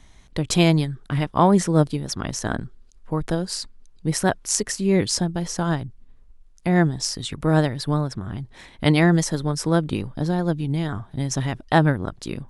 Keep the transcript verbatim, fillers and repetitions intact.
D'Artagnan, I have always loved you as my son. Porthos, we slept six years side by side. Aramis is your brother as well as mine, and Aramis has once loved you, as I love you now, and as I have ever loved you.